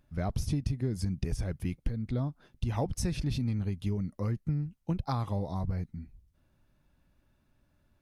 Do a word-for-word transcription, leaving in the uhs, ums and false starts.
Erwerbstätige sind deshalb Wegpendler, die hauptsächlich in den Regionen Olten und Aarau arbeiten.